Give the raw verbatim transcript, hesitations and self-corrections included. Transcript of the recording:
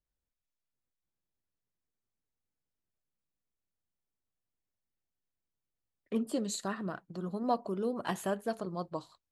انتي مش فاهمة، دول هما كلهم اساتذة في المطبخ.